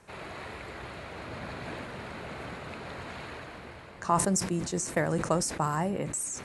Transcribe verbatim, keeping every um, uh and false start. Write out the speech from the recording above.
Coffin's Beach is fairly close by. It's